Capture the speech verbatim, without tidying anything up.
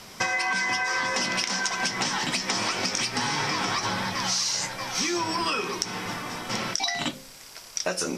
You lose. That's a